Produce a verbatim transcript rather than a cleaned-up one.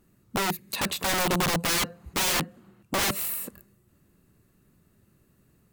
we've touched on it a little bit, but with